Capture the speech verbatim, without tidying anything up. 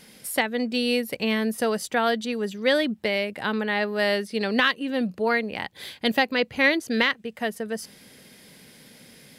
seventies, and so astrology was really big um, when I was, you know, not even born yet. In fact, my parents met because of astrology.